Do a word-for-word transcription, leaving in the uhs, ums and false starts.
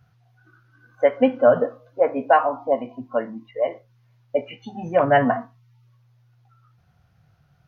Cette méthode, qui a des parentés avec l'école mutuelle, est utilisée en Allemagne.